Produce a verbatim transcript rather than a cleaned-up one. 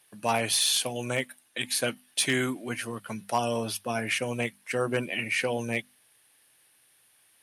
by Skolnick, except two which were composed by Skolnick, Gerben and Skolnick.